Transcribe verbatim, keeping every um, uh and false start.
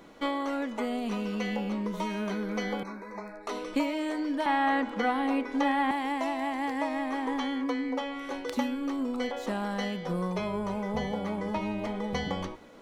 or danger in that bright land to which I go.